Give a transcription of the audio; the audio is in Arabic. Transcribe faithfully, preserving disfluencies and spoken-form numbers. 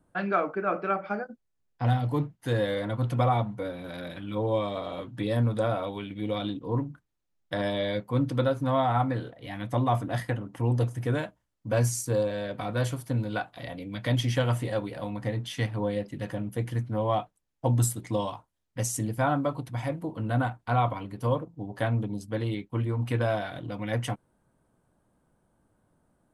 مانجا او كده، او تلعب حاجه؟ انا كنت انا كنت بلعب آه، اللي هو بيانو ده او اللي بيقولوا عليه الاورج. آه كنت بدأت ان هو اعمل يعني اطلع في الاخر برودكت كده. بس آه بعدها شفت ان لا، يعني ما كانش شغفي قوي او ما كانتش هواياتي، ده كان فكرة ان هو حب استطلاع. بس اللي فعلا بقى كنت بحبه ان انا العب على الجيتار، وكان بالنسبة لي كل يوم كده لو ما لعبتش